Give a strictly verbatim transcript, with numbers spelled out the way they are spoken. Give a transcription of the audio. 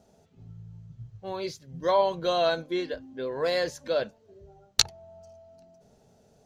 Who is the brown girl with the red skirt?